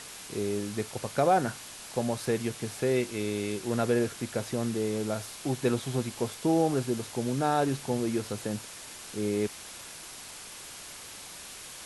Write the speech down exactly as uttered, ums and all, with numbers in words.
eh, de Copacabana. Como ser, yo que sé, eh, una breve explicación de, las, us- de los usos y costumbres de los comunarios, cómo ellos hacen, eh,